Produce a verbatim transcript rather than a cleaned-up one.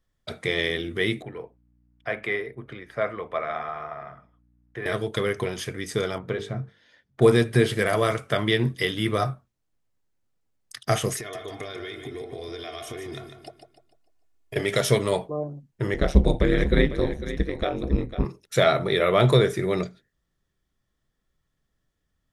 a que el vehículo hay que utilizarlo para tener algo que ver con el servicio de la empresa, puedes desgravar también el IVA asociado a la compra del vehículo o de la gasolina. En mi caso no. Bueno, En mi caso puedo pedir el crédito justificando. O sea, ir al banco y decir, bueno,